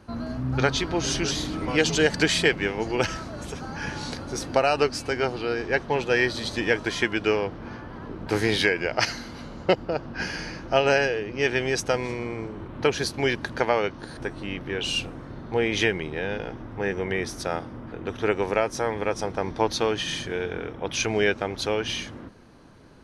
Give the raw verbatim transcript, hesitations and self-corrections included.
Racibórz już jeszcze jak do siebie w ogóle. To jest paradoks tego, że jak można jeździć jak do siebie do, do więzienia. Ale nie wiem, jest tam... To już jest mój kawałek taki, wiesz, mojej ziemi, nie? Mojego miejsca, do którego wracam. Wracam tam po coś, otrzymuję tam coś.